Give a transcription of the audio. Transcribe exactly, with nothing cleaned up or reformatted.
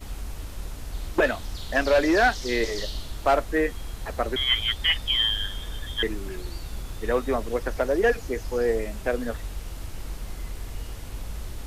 Bueno, en realidad, eh, parte, a partir del, de la última propuesta salarial, que fue en términos